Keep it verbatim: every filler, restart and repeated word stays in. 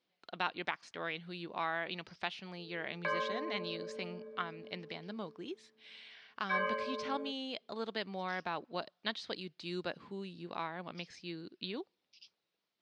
about your backstory and who you are. You know, professionally, you're a musician and you sing um, in the band The Mowglis. Um, but could you tell me a little bit more about what, not just what you do, but who you are and what makes you you?